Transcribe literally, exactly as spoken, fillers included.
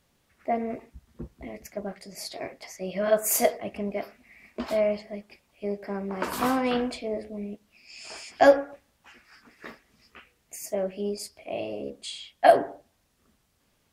Then let's go back to the start to see who else I can get. There's like, who can I find? Who's my, oh, so he's page, oh,